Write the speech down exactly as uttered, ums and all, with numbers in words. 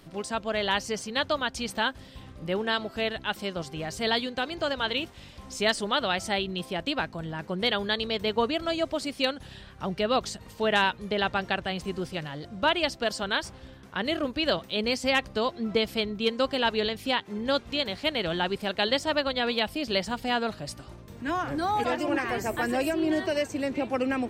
Pulsa por el asesinato machista de una mujer hace dos días. El Ayuntamiento de Madrid se ha sumado a esa iniciativa con la condena unánime de gobierno y oposición, aunque Vox fuera de la pancarta institucional. Varias personas han irrumpido en ese acto defendiendo que la violencia no tiene género. La vicealcaldesa Begoña Villacís les ha afeado el gesto. No, no, pero digo una cosa, cuando haya un minuto de silencio por una mujer